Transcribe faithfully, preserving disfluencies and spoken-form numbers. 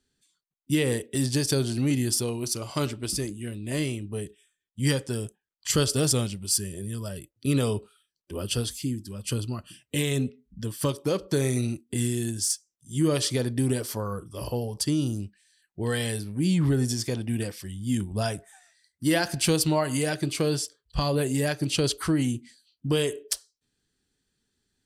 yeah, it's just social media, so it's a hundred percent your name, but you have to trust us a hundred percent. And you're like, you know, do I trust Keith? Do I trust Mark? And the fucked up thing is you actually got to do that for the whole team, whereas we really just got to do that for you. Like, yeah, I can trust Mark. Yeah, I can trust Paulette. Yeah, I can trust Cree. But